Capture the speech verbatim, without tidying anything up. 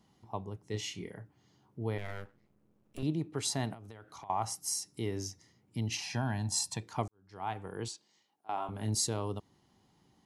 public this year, where eighty percent of their costs is insurance to cover drivers. Um, and so the